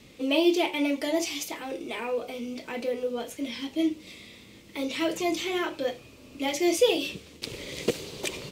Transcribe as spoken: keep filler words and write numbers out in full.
I made it and I'm going to test it out now, and I don't know what's going to happen and how it's going to turn out, but let's go see.